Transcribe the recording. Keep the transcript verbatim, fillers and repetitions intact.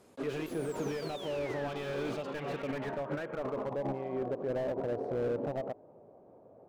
Jeżeli się zdecydujemy na powołanie zastępcy, to będzie to najprawdopodobniej dopiero okres po wakacjach.